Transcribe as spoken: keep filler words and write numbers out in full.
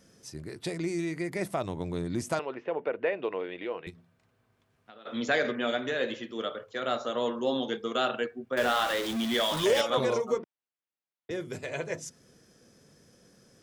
Sì, cioè, li, che, che fanno con quelli? Li, stanno, li stiamo perdendo nove milioni? Allora, mi sa che dobbiamo cambiare dicitura, perché ora sarò l'uomo che dovrà recuperare i milioni. L'uomo che recupera... È vero, adesso...